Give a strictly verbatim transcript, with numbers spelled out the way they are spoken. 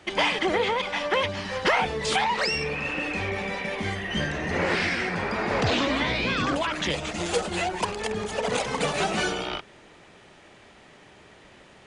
Hey, watch it!